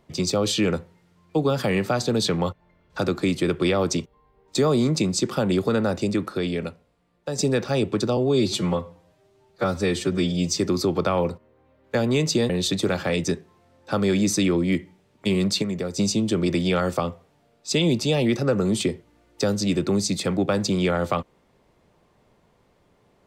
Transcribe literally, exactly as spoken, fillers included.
已经消逝了。不管海人发生了什么，他都可以觉得不要紧，只要尹景期判离婚的那天就可以了。但现在他也不知道为什么，刚才说的一切都做不到了。两年前海人失去了孩子，他没有一丝犹豫，命人清理掉精心准备的婴儿房。贤宇惊讶于他的冷血，将自己的东西全部搬进婴儿房。